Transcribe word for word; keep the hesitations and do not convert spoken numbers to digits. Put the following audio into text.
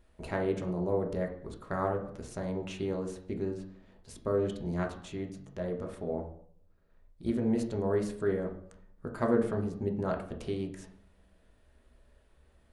The cage on the lower deck was crowded with the same cheerless figures disposed in the attitudes of the day before. Even Mister Maurice Frere, recovered from his midnight fatigues,